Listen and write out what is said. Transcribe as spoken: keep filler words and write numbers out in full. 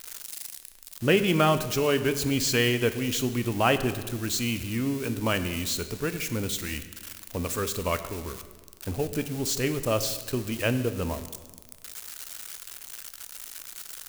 Lady Mountjoy bids me say that we shall be delighted to receive you and my niece at the British Ministry on the first of October, and hope that you will stay with us till the end of the month.